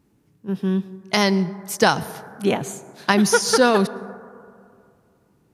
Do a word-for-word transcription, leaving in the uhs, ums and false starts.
Mm-hmm. And stuff. Yes. I'm so